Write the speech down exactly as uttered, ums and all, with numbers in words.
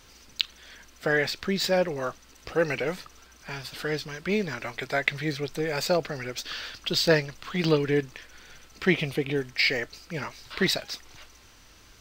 various preset or primitive, as the phrase might be. Now don't get that confused with the S L primitives. I'm just saying preloaded, pre-configured shape, you know, presets.